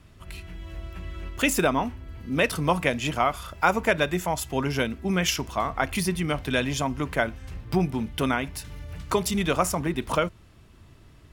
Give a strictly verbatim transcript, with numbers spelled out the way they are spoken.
Okay. Précédemment, Maître Morgan Girard, avocat de la défense pour le jeune Umesh Chopra, accusé du meurtre de la légende locale Boom Boom Tonight, continue de rassembler des preuves